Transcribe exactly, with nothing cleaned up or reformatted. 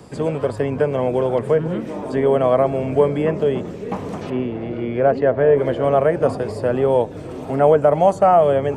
El segundo o tercer intento, no me acuerdo cuál fue, uh-huh. Así que bueno, agarramos un buen viento y, y, y gracias a Fede que me llevó en la recta, se, salió una vuelta hermosa, obviamente.